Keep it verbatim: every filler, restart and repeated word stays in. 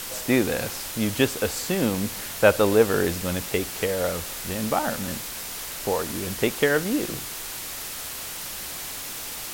do this. You just assume that the liver is going to take care of the environment for you and take care of you.